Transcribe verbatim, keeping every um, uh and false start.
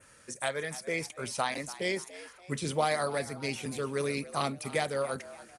is evidence-based or science-based, which is why our resignations are really um, together are